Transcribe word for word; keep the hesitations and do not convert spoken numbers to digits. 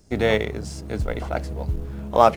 today is, is very flexible. A lot of